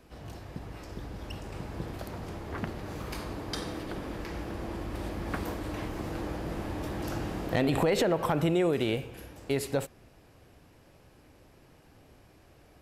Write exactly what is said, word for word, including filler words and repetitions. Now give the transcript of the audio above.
An equation of continuity is the